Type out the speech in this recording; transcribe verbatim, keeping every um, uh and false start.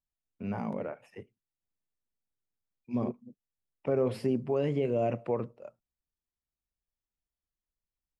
No, ahora sí. Ma- pero sí puedes llegar por...